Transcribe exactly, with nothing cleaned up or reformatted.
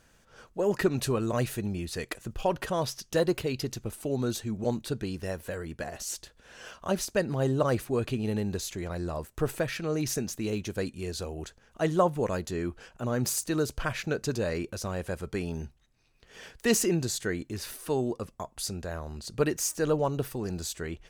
Welcome to A Life in Music, the podcast dedicated to performers who want to be their very best. I've spent my life working in an industry I love, professionally since the age of eight years old. I love what I do, and I'm still as passionate today as I have ever been. This industry is full of ups and downs, but it's still a wonderful industry,